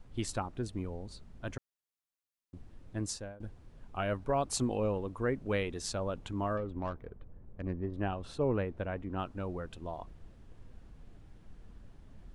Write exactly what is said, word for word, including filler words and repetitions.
He stopped his mules, addressed them, and said, "I have brought some oil a great way to sell at tomorrow's market, and it is now so late that I do not know where to lodge."